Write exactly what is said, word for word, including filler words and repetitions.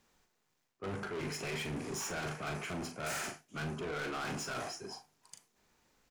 Bull Creek station is served by Transperth Mandurah line services.